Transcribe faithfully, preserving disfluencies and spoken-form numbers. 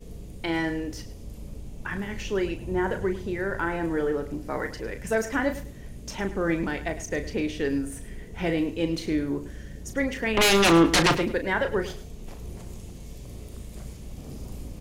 And I'm actually, now that we're here, I am really looking forward to it, because I was kind of tempering my expectations heading into spring training and everything, but now that we're